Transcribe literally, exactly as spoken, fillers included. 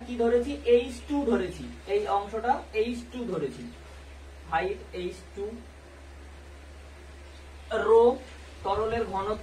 কি ধরেছি H two ধরেছি, এই অংশটা এইচ টু ধরেছি, হাইট এইচ টু। রো তরলের ঘনত্ব